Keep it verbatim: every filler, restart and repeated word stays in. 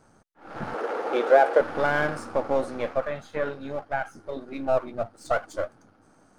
He drafted plans proposing a potential neoclassical remodeling of the structure.